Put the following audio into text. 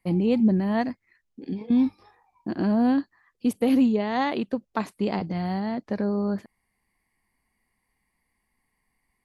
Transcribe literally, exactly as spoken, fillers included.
Candid, bener. Mm, heeh. Histeria itu pasti ada. Terus